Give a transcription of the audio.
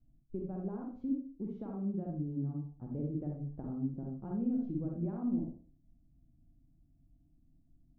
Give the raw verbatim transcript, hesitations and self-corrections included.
Che parlarci, usciamo in giardino, a debita distanza. Almeno ci guardiamo